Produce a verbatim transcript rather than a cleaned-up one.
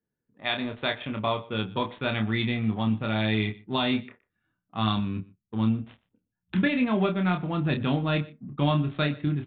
adding a section about the books that I'm reading, the ones that I like, um, the ones debating on whether or not the ones I don't like go on the site too to